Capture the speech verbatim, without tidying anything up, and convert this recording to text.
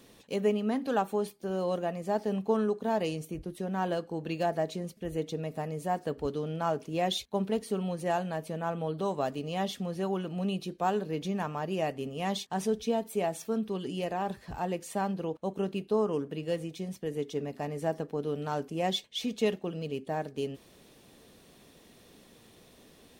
Evenimentul a fost organizat în conlucrare instituțională cu Brigada cincisprezece Mecanizată Podul Înalt Iași, Complexul Muzeal Național Moldova din Iași, Muzeul Municipal Regina Maria din Iași, Asociația Sfântul Ierarh Alexandru, ocrotitorul Brigăzii cincisprezece Mecanizată Podul Înalt Iași și Cercul Militar din